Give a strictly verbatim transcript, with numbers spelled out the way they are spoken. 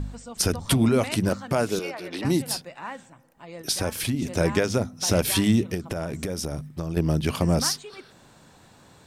Cette douleur qui n'a pas de, de limite. Sa fille est à Gaza. Sa fille est à Gaza, dans les mains du Hamas.